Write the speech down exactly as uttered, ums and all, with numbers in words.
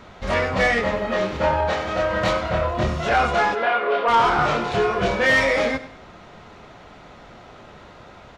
Just a little while to the day.